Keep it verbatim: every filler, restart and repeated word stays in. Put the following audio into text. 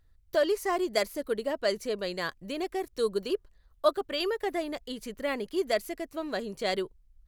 తొలిసారి దర్శకుడిగా పరిచయమైన దినకర్ తూగుదీప్, ఒక ప్రేమ కథ అయిన ఈ చిత్రానికి దర్శకత్వం వహించారు.